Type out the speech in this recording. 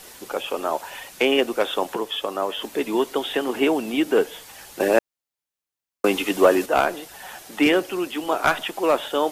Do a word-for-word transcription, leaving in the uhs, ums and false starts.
educacional em educação profissional e superior estão sendo reunidas, né, com individualidade, dentro de uma articulação